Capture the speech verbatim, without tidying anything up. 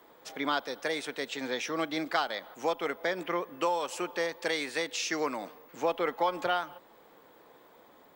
Exprimate trei sute cincizeci și unu, din care voturi pentru două sute treizeci și unu, voturi contra